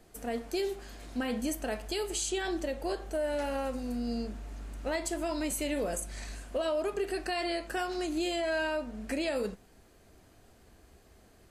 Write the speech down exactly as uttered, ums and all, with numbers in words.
mai distractiv și am trecut uh, la ceva mai serios. La o rubrică care cam e greu.